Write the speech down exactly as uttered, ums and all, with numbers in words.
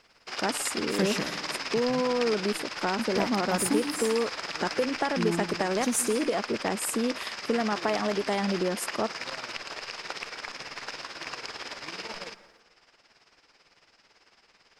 Kasih. For sure. Aku lebih suka film That horor awesome. gitu. Tapi ntar bisa Yeah, kita lihat just sih di aplikasi film apa yang lagi tayang di bioskop.